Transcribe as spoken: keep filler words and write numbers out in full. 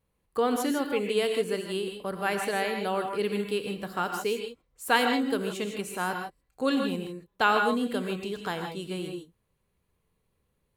Council of India کے ذریعے اور وائسرائے لارڈ ارون کے انتخاب سے سائمن کمیشن کے ساتھ کل ہند تعاونی کمیٹی قائم کی گئی۔